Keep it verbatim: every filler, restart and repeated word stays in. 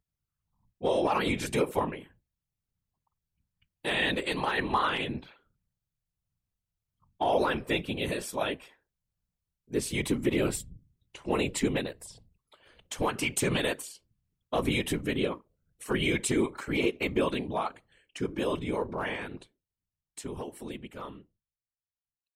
well, why don't you just do it for me? And in my mind, all I'm thinking is, like, this YouTube video is twenty-two minutes. twenty-two minutes of a YouTube video for you to create a building block to build your brand to hopefully become